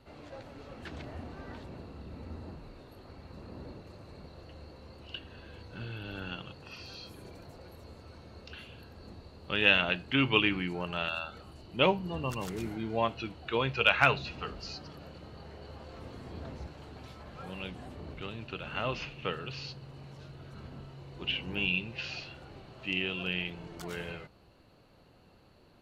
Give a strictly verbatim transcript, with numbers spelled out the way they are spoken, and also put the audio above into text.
Uh, let's see. Oh yeah, I do believe we wanna. No, no, no, no. We we want to go into the house first. We wanna go into the house first, which means dealing with